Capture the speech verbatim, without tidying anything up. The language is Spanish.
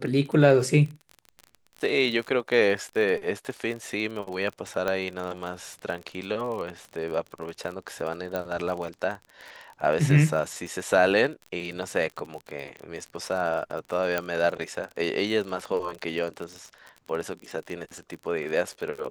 películas o así. Sí, yo creo que este, este fin sí me voy a pasar ahí nada más tranquilo, este, aprovechando que se van a ir a dar la vuelta. A veces Ujú. así se salen y no sé, como que mi esposa ah, todavía me da risa. E- Ella es más joven que yo, entonces por eso quizá tiene ese tipo de ideas, pero